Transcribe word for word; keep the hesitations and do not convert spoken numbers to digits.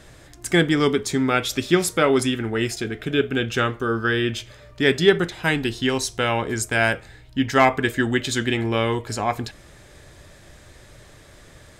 It's going to be a little bit too much. The heal spell was even wasted. It could have been a jump or a rage. The idea behind a heal spell is that you drop it if your witches are getting low, because oftentimes